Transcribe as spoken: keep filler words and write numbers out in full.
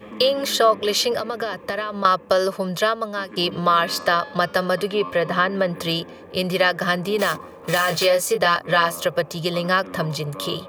ꯏꯪ ꯁꯣꯛ ꯂꯤꯁꯤꯡ ꯑꯃꯒ ꯇꯔꯥꯃꯥꯄꯜ ꯍꯨꯝꯗ꯭ꯔꯥꯃꯉꯥꯒꯤ ꯃꯥꯔꯆꯇ ꯃꯇꯝ ꯑꯗꯨꯒꯤ ꯄ꯭ꯔꯙꯥꯟ ꯃꯟꯇ꯭ꯔꯤ ꯏꯟꯗꯤꯔꯥ ꯒꯥꯟꯙꯤꯅ ꯔꯥꯖ꯭ꯌ ꯑꯁꯤꯗ ꯔꯥꯁꯇ꯭ꯔꯄꯇꯤꯒꯤ ꯂꯩꯉꯥꯛ ꯊꯝꯖꯤꯟꯈꯤ꯫